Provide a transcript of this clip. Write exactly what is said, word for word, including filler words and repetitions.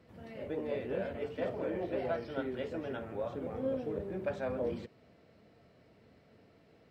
Passava